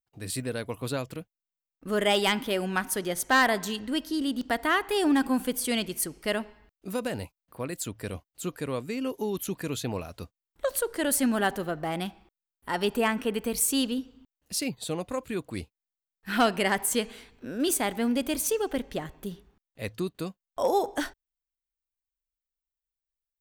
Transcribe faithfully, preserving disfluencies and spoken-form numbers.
Desidera qualcos'altro? Vorrei anche un mazzo di asparagi, due chili di patate e una confezione di zucchero. Va bene. Quale zucchero? Zucchero a velo o zucchero semolato? Lo zucchero semolato va bene. Avete anche detersivi? Sì, sono proprio qui. Oh, grazie. Mi serve un detersivo per piatti. È tutto? Oh!